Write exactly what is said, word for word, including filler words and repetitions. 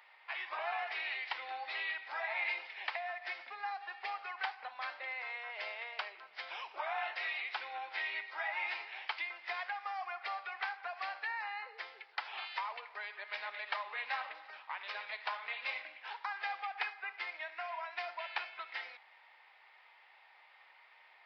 He's worthy to be praised. Hail King Selassie for the rest of my days. Worthy to be praised. King Kadamawe for the rest of my days. I will praise him in a me going out and in a me coming in. I'll never diss the king, you know I'll never diss the king.